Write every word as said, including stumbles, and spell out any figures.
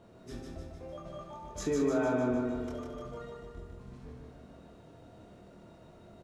to um,